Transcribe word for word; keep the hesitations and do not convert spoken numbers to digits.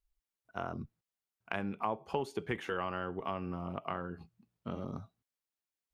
Um, and I'll post a picture on our on uh, our uh,